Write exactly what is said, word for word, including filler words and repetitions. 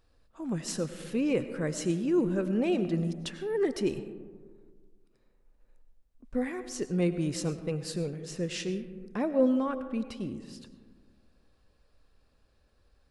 "Oh, my Sophia," cries he, "you have named an eternity." "Perhaps it may be something sooner," says she. "I will not be teased."